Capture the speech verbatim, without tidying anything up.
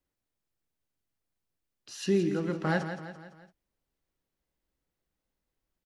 Sí, lo que pasa